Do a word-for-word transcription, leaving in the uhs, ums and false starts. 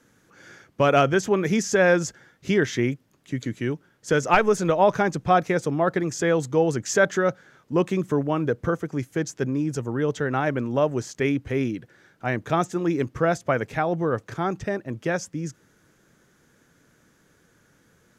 But uh, this one, he says, he or she, Q Q Q, says, I've listened to all kinds of podcasts on marketing, sales, goals, et cetera, looking for one that perfectly fits the needs of a realtor, and I am in love with Stay Paid. I am constantly impressed by the caliber of content and guests these